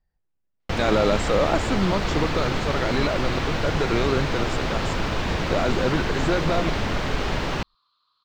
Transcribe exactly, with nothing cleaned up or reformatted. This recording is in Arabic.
لا لا لا الصراحة احسن ماتش برضه عايز اتفرج عليه، لا لما كنت قد الرياضه انت نفسك احسن. عايز اقابل ازاي بقى